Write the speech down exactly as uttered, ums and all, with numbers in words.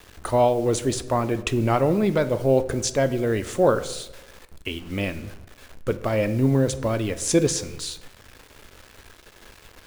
Call was responded to not only by the whole constabulary force, eight men, but by a numerous body of citizens.